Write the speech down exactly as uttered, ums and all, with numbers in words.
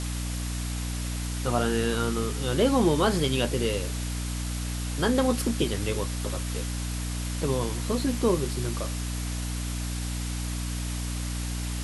だからね、あの、レゴもマジで苦手で、何でも作ってんじゃん、レゴとかって。でも、そうすると別になんか、